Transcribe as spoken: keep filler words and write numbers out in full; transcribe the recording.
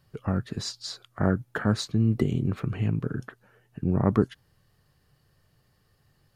artists are Carsten Dane from Hamburg and Robert